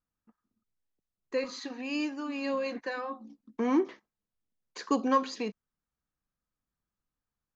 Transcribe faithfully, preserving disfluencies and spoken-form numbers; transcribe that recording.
Tem chovido e eu então. Hum? Desculpe, não percebi.